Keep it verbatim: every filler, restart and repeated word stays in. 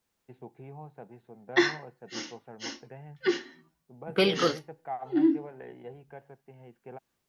सभी सुखी हों, सभी सुंदर हों और सभी शोषण मुक्त रहें। तो बस बिल्कुल। यही सब कामना केवल यही कर सकते हैं, इसके अलावा